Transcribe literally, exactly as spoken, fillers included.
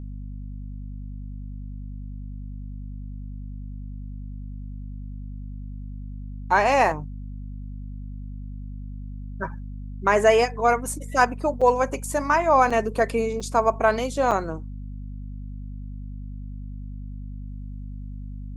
Ah, é? Mas aí agora você sabe que o bolo vai ter que ser maior, né, do que aquele que a gente estava planejando.